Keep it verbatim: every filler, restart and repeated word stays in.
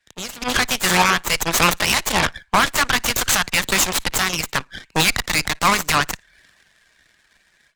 Если вы не хотите заниматься этим самостоятельно, можете обратиться к соответствующим специалистам. Некоторые готовы сделать